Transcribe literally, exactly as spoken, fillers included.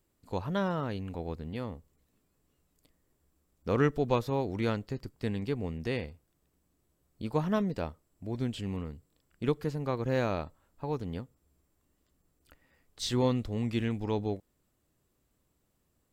이거 하나인 거거든요. 너를 뽑아서 우리한테 득되는 게 뭔데? 이거 하나입니다. 모든 질문은. 이렇게 생각을 해야 하거든요. 지원 동기를 물어보고